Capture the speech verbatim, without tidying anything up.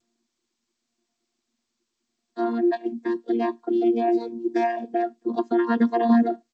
فرهدة كل كل فرهدة فرهدة